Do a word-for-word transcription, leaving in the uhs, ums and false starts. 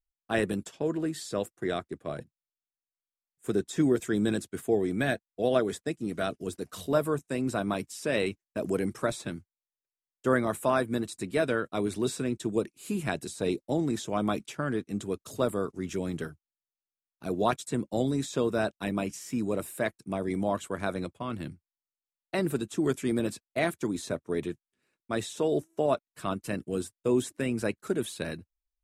I had been totally self-preoccupied. For the two or three minutes before we met, all I was thinking about was the clever things I might say that would impress him. During our five minutes together, I was listening to what he had to say only so I might turn it into a clever rejoinder. I watched him only so that I might see what effect my remarks were having upon him. And for the two or three minutes after we separated, my sole thought content was those things I could have said,